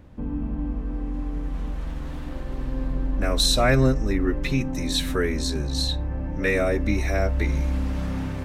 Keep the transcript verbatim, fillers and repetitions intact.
Now silently repeat these phrases. May I be happy.